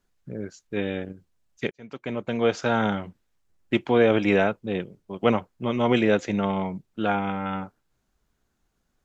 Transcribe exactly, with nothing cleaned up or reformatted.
Este, sí, siento que no tengo ese tipo de habilidad de, pues, bueno, no, no habilidad, sino la,